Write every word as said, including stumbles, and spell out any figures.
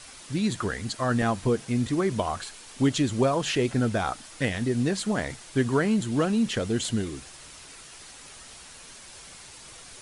These grains are now put into a box which is well shaken about, and in this way the grains run each other smooth.